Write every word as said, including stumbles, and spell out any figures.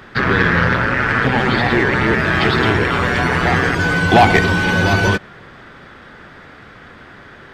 Come on, here, here, just do it. Lock it. Lock it.